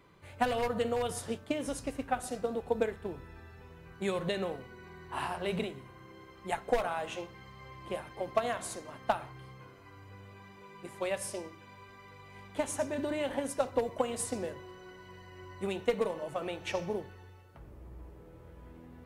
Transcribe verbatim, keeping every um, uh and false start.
Ela ordenou as riquezas que ficassem dando cobertura. E ordenou a alegria e a coragem que a acompanhassem no ataque. E foi assim que a sabedoria resgatou o conhecimento e o integrou novamente ao grupo.